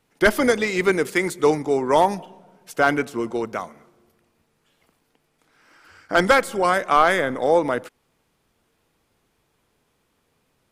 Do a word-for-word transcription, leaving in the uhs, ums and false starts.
Definitely, even if things don't go wrong, standards will go down. And that's why I and all my